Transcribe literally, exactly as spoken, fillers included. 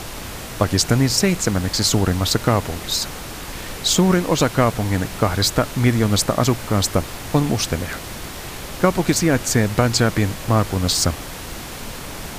Pakistanin seitsemänneksi suurimmassa kaupungissa. Suurin osa kaupungin kahdesta miljoonasta asukkaasta on muslimeja. Kaupunki sijaitsee Punjabin maakunnassa